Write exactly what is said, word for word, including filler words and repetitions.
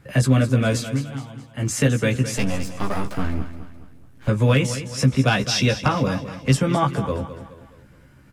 as one of the most renowned and celebrated singers of our time. Her voice, simply by its sheer power, is remarkable.